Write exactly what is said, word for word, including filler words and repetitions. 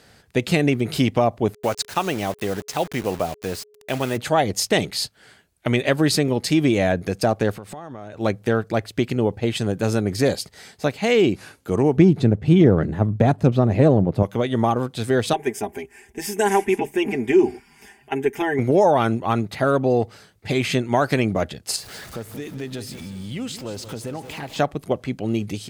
They can't even keep up with what's coming out there to tell people about this. And when they try, it stinks. I mean, every single T V ad that's out there for pharma, like they're like speaking to a patient that doesn't exist. It's like, hey, go to a beach and a pier and have bathtubs on a hill and we'll talk about your moderate to severe something, something. This is not how people think and do. I'm declaring war on, on terrible patient marketing budgets because they, they're just useless because they don't catch up with what people need to hear.